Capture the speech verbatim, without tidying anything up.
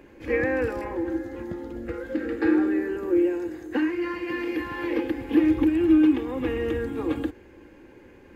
Cielo, aleluya. Ay, ay, ay, ay, recuerdo el momento.